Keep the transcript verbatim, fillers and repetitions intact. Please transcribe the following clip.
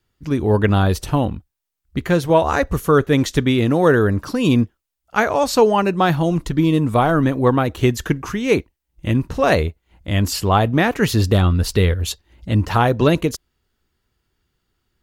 organized home. Because while I prefer things to be in order and clean, I also wanted my home to be an environment where my kids could create and play and slide mattresses down the stairs and tie blankets